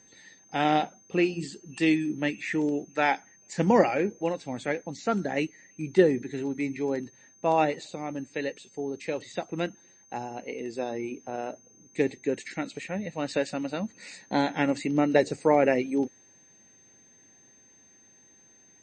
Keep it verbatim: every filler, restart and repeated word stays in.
Uh, please do make sure that tomorrow, well not tomorrow, sorry, on Sunday you do, because we'll be joined by Simon Phillips for the Chelsea Supplement. Uh, it is a uh, good, good transfer show, if I say so myself. Uh, and obviously Monday to Friday you'll